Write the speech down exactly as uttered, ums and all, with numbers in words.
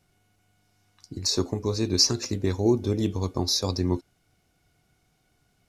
Il se composait de cinq libéraux, deux libres penseurs démocrates.